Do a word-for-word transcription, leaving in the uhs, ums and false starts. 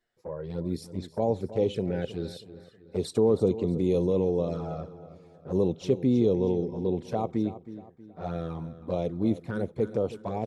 for. You know, these these qualification matches historically can be a little uh, a little chippy, a little a little choppy, um, but we've kind of picked our spot.